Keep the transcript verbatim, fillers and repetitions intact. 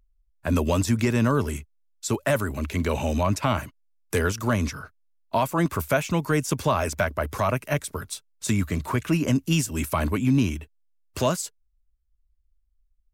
And the ones who get in early so everyone can go home on time. There's Grainger, offering professional-grade supplies backed by product experts so you can quickly and easily find what you need. Plus,